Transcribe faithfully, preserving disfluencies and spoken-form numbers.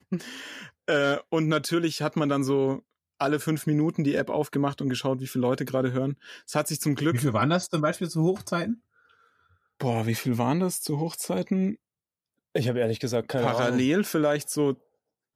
äh, und natürlich hat man dann so alle fünf Minuten die App aufgemacht und geschaut, wie viele Leute gerade hören. Es hat sich zum Glück... Wie viel waren das zum Beispiel zu Hochzeiten? Boah, wie viel waren das zu Hochzeiten? Ich habe ehrlich gesagt keine Ahnung. Parallel vielleicht so